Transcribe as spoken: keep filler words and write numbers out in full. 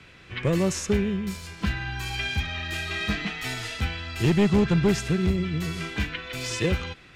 полосы, и бегут быстрее всех